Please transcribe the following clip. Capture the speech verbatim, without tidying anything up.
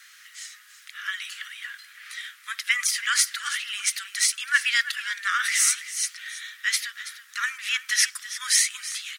Halleluja. Und wenn du das durchliest und das immer wieder drüber nachsinnst, weißt du, dann wird das groß in dir.